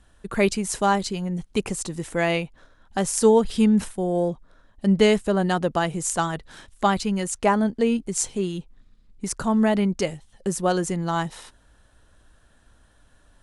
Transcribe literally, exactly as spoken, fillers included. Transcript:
Eucrates fighting in the thickest of the fray. I saw him fall, and there fell another by his side, fighting as gallantly as he, his comrade in death as well as in life.